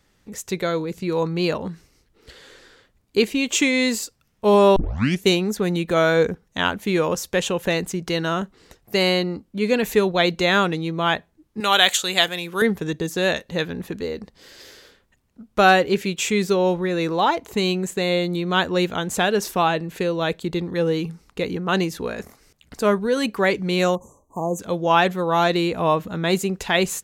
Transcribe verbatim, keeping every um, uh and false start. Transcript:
to go with your meal. If you choose all things when you go out for your special fancy dinner, then you're going to feel weighed down and you might not actually have any room for the dessert, heaven forbid. But if you choose all really light things, then you might leave unsatisfied and feel like you didn't really get your money's worth. So a really great meal has a wide variety of amazing taste